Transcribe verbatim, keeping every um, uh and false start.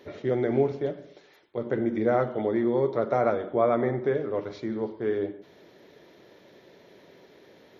región de Murcia, pues permitirá, como digo, tratar adecuadamente los residuos que